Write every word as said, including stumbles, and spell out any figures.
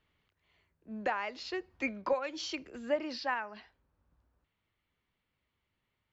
дальше ты гонщик заряжала